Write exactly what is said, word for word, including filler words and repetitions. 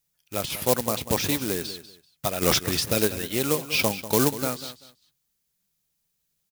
Las formas posibles para los cristales de hielo son columnas,